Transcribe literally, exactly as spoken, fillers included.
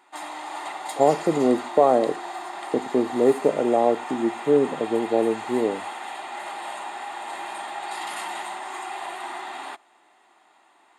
Parton was fired, but was later allowed to return as a volunteer.